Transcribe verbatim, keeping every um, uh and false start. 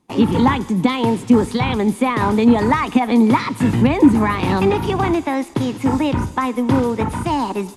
If you like to dance to a slamming sound, and you like having lots of friends around, and if you're one of those kids who lives by the rule that's sad as